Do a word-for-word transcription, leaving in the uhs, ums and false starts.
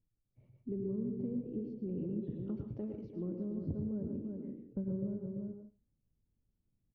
The mountain is named after its mother Samani, a rower.